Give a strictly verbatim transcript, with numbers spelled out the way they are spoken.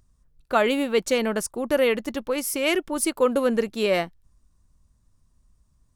கழுவி வெச்ச என்னோட ஸ்கூட்டர எடுத்துட்டு போய் சேறு பூசி கொண்டு வந்திருக்கியே.